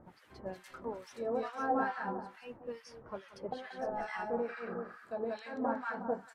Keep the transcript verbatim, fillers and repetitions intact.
term cause. We ask papers, politicians, and